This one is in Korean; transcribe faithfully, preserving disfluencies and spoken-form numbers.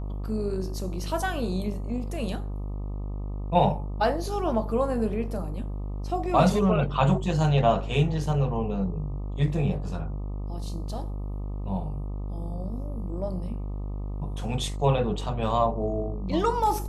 그 저기 사장이 일 등이야? 어. 만수로 막 그런 애들 일 등 아니야? 석유 만수르는 가족 재산이라 개인 재산으로는 일 등이야 그 사람. 아 진짜? 어. 어 몰랐네. 막 정치권에도 참여하고. 일론 머스크